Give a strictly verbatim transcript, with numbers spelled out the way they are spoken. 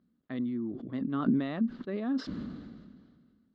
And you went not mad? They asked.